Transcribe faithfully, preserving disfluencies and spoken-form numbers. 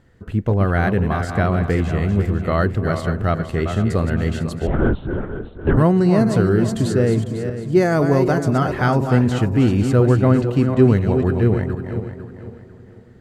people are at in Moscow and Beijing with regard to Western provocations on their nation's borders, their only answer is to say, yeah, well, that's not how things should be, so we're going to keep doing what we're doing.